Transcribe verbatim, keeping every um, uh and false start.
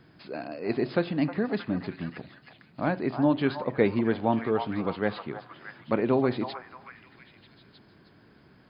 uh, it, it's such an encouragement to people. Right? It's not just, okay, here is one person who was rescued, but it always, it's